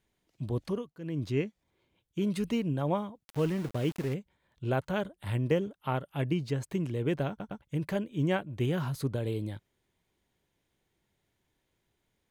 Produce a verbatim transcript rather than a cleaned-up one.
ᱵᱚᱛᱚᱨᱚᱜ ᱠᱟᱹᱱᱟᱹᱧ ᱡᱮ ᱤᱧ ᱡᱩᱫᱤ ᱱᱟᱣᱟ ᱯᱳᱞᱮᱱᱰ ᱵᱟᱭᱤᱠ ᱨᱮ ᱞᱟᱛᱟᱨ ᱦᱮᱹᱱᱰᱮᱞ ᱟᱨ ᱟᱹᱰᱤ ᱡᱟᱹᱥᱛᱤᱧ ᱞᱮᱣᱮᱫᱟ ᱮᱱᱠᱷᱟᱱ ᱤᱧᱟᱹᱜ ᱫᱮᱭᱟ ᱦᱟᱹᱥᱩ ᱫᱟᱲᱮᱭᱟᱧᱟ ᱾